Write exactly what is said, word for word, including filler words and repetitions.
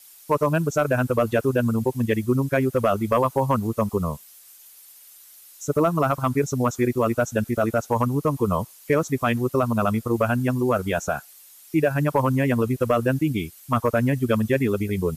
Potongan besar dahan tebal jatuh dan menumpuk menjadi gunung kayu tebal di bawah pohon wutong kuno. Setelah melahap hampir semua spiritualitas dan vitalitas pohon wutong kuno, Chaos Divine Wood telah mengalami perubahan yang luar biasa. Tidak hanya pohonnya yang lebih tebal dan tinggi, mahkotanya juga menjadi lebih rimbun.